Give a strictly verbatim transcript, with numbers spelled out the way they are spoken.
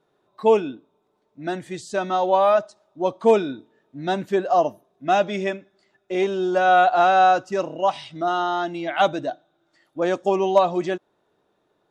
كل من في السماوات وكل من في الأرض ما بهم إلا آتي الرحمن عبدا. ويقول الله جل